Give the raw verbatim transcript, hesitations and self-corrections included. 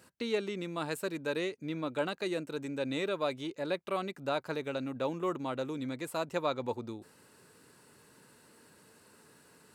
ಎಫ್ಟಿಯಲ್ಲಿ ನಿಮ್ಮ ಹೆಸರಿದ್ದರೆ, ನಿಮ್ಮ ಗಣಕಯಂತ್ರದಿಂದ ನೇರವಾಗಿ ಎಲೆಕ್ಟ್ರಾನಿಕ್ ದಾಖಲೆಗಳನ್ನು ಡೌನ್ಲೋಡ್ ಮಾಡಲು ನಿಮಗೆ ಸಾಧ್ಯವಾಗಬಹುದು.